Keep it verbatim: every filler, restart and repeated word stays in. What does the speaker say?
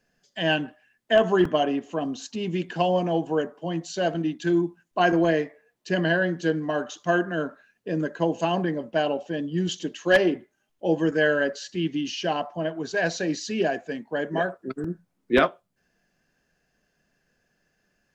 And everybody from Stevie Cohen over at Point seventy-two, by the way, Tim Harrington, Mark's partner in the co-founding of Battlefin, used to trade over there at Stevie's shop when it was S A C, I think, right, Mark? Mm-hmm. Yep.